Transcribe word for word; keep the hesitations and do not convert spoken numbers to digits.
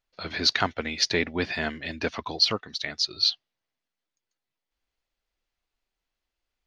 of his company stayed with him in difficult circumstances.